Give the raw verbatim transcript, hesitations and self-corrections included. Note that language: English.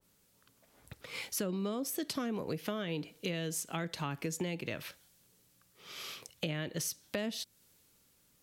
So most of the time what we find is our talk is negative. And especially